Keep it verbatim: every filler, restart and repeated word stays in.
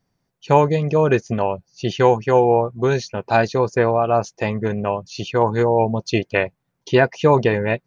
表現行列の指標表を分子の対称性を表す点群の指標表を用いて、規約表現へ